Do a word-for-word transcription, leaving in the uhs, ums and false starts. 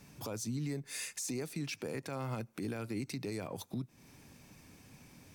Brasilien. Sehr viel später hat Bela Reti, der ja auch gut